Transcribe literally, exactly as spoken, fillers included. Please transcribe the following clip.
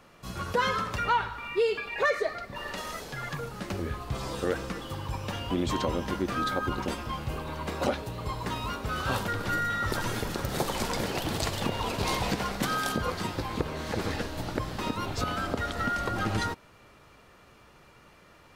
三二一，开始。小月、小瑞，你们去找跟 P K T 差不多的重量，快！好。